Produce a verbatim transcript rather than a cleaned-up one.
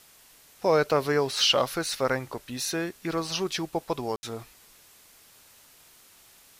"Poeta wyjął z szafy swe rękopisy i rozrzucił po podłodze."